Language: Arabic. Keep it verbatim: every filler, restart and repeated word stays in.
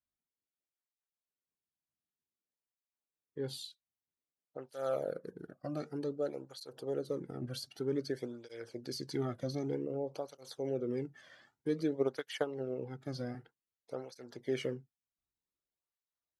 يس. انت عندك عندك بقى الامبرسبتابيلتي الامبرسبتابيلتي في ال في الدي سي تي وهكذا، لان هو بتاع ترانسفورم دومين بيدي بروتكشن وهكذا يعني، تعمل authentication.